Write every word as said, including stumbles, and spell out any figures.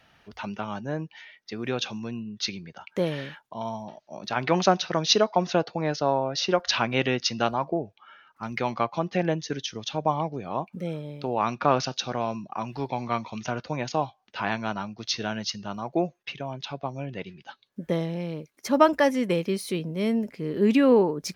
담당하는 이제 의료 전문직입니다. 네. 어, 어, 이제 안경산처럼 시력 검사를 통해서 시력 장애를 진단하고 안경과 컨택 렌즈를 주로 처방하고요. 네. 또 안과 의사처럼 안구 건강 검사를 통해서 다양한 안구 질환을 진단하고 필요한 처방을 내립니다. 네. 처방까지 내릴 수 있는 그 의료 직